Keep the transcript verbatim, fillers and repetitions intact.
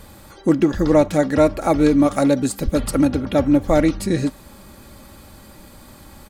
ውድብ ሕብራት ሃገራት ኣብ መቀለ ብዝተፈጸመ ድብዳብ ነፋሪት